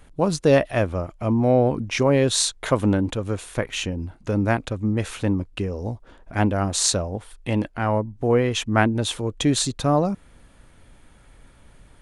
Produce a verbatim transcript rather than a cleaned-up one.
Was there ever a more joyous covenant of affection than that of Mifflin McGill and ourself in our boyish madness for Tusitala?